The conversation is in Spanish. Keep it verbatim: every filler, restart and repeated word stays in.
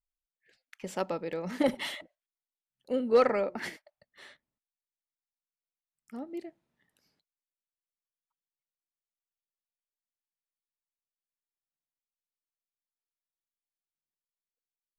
Qué zapa, pero un gorro. Ah, mira.